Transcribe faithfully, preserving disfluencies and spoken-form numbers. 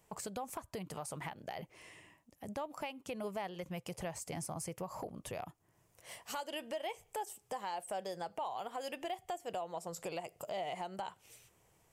också, de fattar ju inte vad som händer. De skänker nog väldigt mycket tröst i en sån situation, tror jag. Hade du berättat det här för dina barn? Hade du berättat för dem vad som skulle hända?